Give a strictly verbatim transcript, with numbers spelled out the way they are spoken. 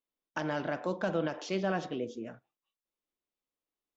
en el racó que dóna accés a l'església.